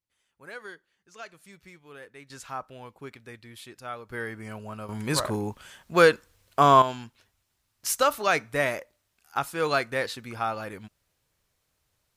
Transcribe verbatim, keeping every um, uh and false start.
Whenever it's like a few people that they just hop on quick if they do shit. Tyler Perry being one of them is right. cool, but um, stuff like that, I feel like that should be highlighted more.